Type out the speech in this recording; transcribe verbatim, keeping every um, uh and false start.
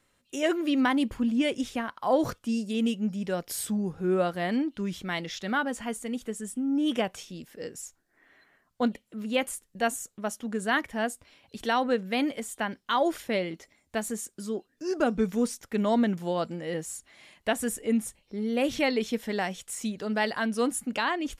irgendwie manipuliere ich ja auch diejenigen, die dort zuhören, durch meine Stimme. Aber es das heißt ja nicht, dass es negativ ist. Und jetzt das, was du gesagt hast, ich glaube, wenn es dann auffällt, dass es so überbewusst genommen worden ist, dass es ins Lächerliche vielleicht zieht und weil ansonsten gar nicht